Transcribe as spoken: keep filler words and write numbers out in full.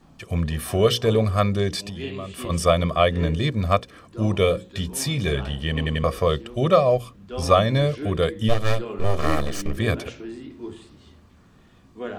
um die Vorstellung handelt, die jemand von seinem eigenen Leben hat, oder die Ziele, die jemand verfolgt, oder auch seine oder ihre moralischen Werte.